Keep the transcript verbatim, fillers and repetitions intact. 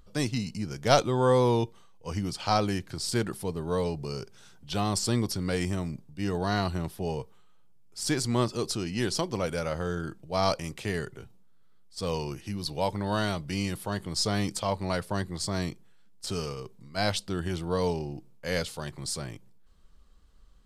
I think he either got the role or he was highly considered for the role, but John Singleton made him be around him for six months up to a year, something like that I heard, while in character. So he was walking around being Franklin Saint, talking like Franklin Saint to master his role as Franklin Saint.